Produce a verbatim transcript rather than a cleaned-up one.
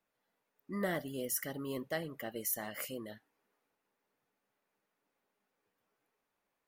Nadie escarmienta en cabeza ajena.